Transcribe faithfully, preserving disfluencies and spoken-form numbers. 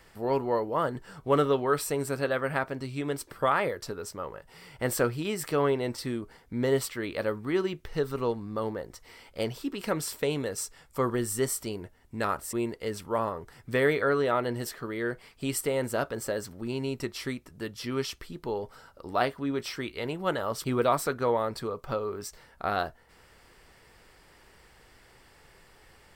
World War One, one of the worst things that had ever happened to humans prior to this moment. And so he's going into ministry at a really pivotal moment, and he becomes famous for resisting Nazis is wrong. Very early on in his career, he stands up and says, we need to treat the Jewish people like we would treat anyone else. He would also go on to oppose uh,